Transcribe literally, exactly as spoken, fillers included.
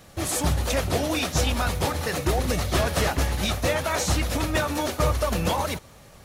익숙해 보이지만 볼 땐 노는 여자 이때다 싶으면 묶었던 머리